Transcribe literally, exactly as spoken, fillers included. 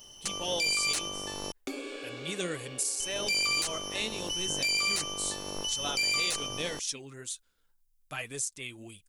keep all safe, that neither himself nor any of his adherents shall have a head on their shoulders by this day week.